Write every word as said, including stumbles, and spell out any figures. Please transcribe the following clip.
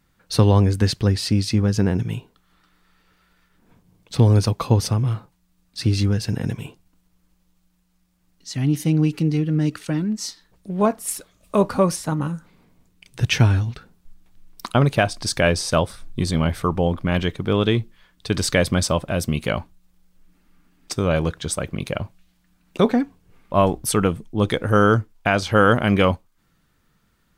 so long as this place sees you as an enemy. So long as Oko-sama sees you as an enemy. Is there anything we can do to make friends? What's Oko-sama? The child. I'm going to cast Disguise Self using my Firbolg magic ability to disguise myself as Miko, so that I look just like Miko. Okay. I'll sort of look at her as her and go,